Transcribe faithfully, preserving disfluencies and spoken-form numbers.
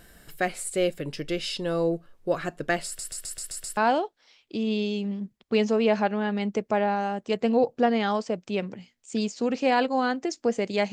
festive and traditional? What had the best? Y pienso viajar nuevamente para, ya tengo planeado septiembre. Si surge algo antes, pues sería